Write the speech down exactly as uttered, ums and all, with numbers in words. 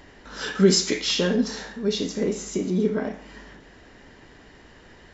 restriction which is very silly right